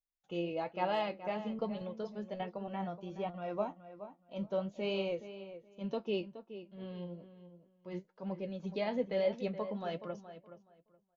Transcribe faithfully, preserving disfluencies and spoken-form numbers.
que a cada, cada cinco minutos puedes tener como una noticia nueva. Entonces, siento que, mm, pues como que ni siquiera se te da el tiempo como de procesar.